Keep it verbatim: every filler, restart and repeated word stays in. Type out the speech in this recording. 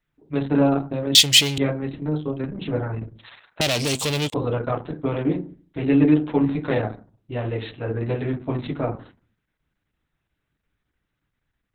Mesela Mehmet Şimşek'in gelmesinden sonra dedim ki ben hani herhalde ekonomik olarak artık böyle bir belirli bir politikaya yerleştiler. Belirli bir politika